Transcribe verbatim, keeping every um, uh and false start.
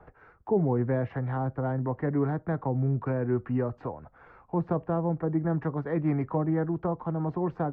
komoly versenyhátrányba kerülhetnek a munkaerőpiacon. Hosszabb távon pedig nem csak az egyéni karrierutak, hanem az ország